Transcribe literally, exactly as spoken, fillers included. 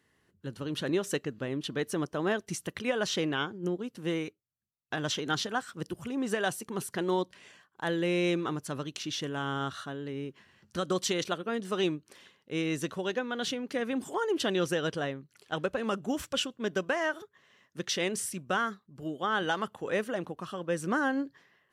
לדברים שאני עוסקת בהם, שבעצם אתה אומר, תסתכלי על השינה, נורית, ועל השינה שלך, ותוכלי מזה להסיק מסקנות על um, המצב הרגשי שלך, על uh, טרדות שיש לך, כל מיני דברים. Uh, זה קורה גם עם אנשים עם כאבים כרוניים שאני עוזרת להם. הרבה פעמים הגוף פשוט מדבר, וכשאין סיבה ברורה למה כואב להם כל כך הרבה זמן,